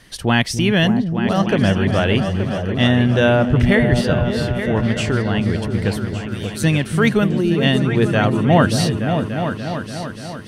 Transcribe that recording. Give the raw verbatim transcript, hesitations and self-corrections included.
Wack Steven, welcome everybody, and uh, prepare yourselves for mature language because we sing it frequently and without remorse.